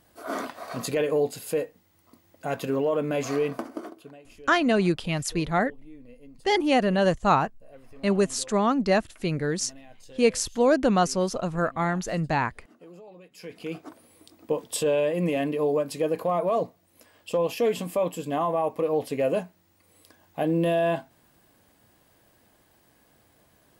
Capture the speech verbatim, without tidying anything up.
And to get it all to fit, I had to do a lot of measuring to make sure... I know you can, sweetheart. Then he had another thought, and with strong, deft fingers, he explored the muscles of her arms and back. It was all a bit tricky, but uh, in the end it all went together quite well. So I'll show you some photos now of how I'll put it all together. And uh,